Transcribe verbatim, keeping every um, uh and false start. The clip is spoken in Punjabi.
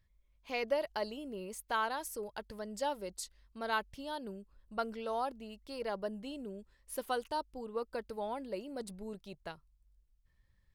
ਹੈਦਰ ਅਲੀ ਨੇ ਸਤਾਰਾਂ ਸੌ ਅਠਵੰਜਾ ਵਿੱਚ ਮਰਾਠਿਆਂ ਨੂੰ ਬੰਗਲੌਰ ਦੀ ਘੇਰਾਬੰਦੀ ਨੂੰ ਸਫ਼ਲਤਾਪੂਰਵਕ ਕਟਵਾਉਣ ਲਈ ਮਜਬੂਰ ਕੀਤਾ।